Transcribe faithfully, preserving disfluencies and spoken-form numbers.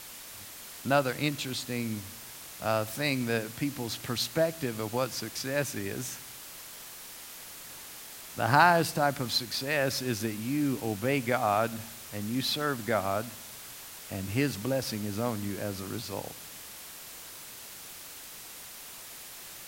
Another interesting uh, thing, that people's perspective of what success is. The highest type of success is that you obey God and you serve God, and His blessing is on you as a result.